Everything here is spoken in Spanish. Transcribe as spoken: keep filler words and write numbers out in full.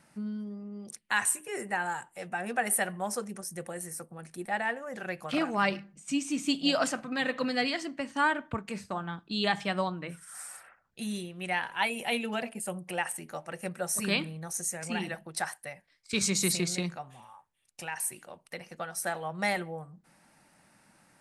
Mm, así que nada, eh, para mí me parece hermoso, tipo, si te puedes eso, como alquilar algo y Qué recorrer. guay. Sí, sí, sí. Y, o sea, ¿me recomendarías empezar por qué zona y hacia dónde? Y mira, hay, hay lugares que son clásicos, por ejemplo, ¿Ok? Sydney, no sé si alguna vez lo Sí. escuchaste. Sí, sí, sí, sí, Sydney sí. como clásico, tenés que conocerlo. Melbourne.